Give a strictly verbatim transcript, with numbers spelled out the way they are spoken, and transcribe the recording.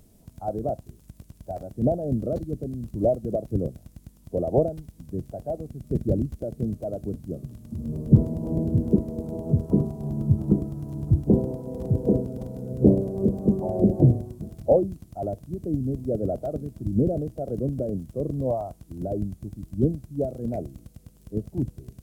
A debate, cada semana en Radio Peninsular de Barcelona. Colaboran destacados especialistas en cada cuestión. Hoy, a las siete y media de la tarde, primera mesa redonda en torno a la insuficiencia renal. Escuche.